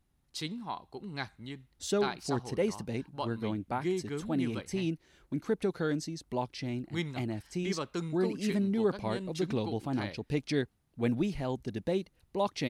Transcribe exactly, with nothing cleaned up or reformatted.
Chính họ cũng ngạc nhiên. So for today's debate, we're going back to twenty eighteen when cryptocurrencies, blockchain, and N F Ts were an even newer part of the global financial picture. When we held the debate, blockchain